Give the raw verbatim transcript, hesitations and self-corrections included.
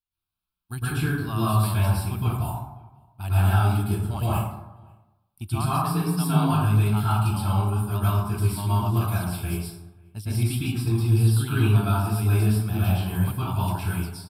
Richard loves fantasy football. By now you get the point. He talks in somewhat of a cocky tone with a relatively smug look on his face as he speaks into his screen about his latest imaginary football traits.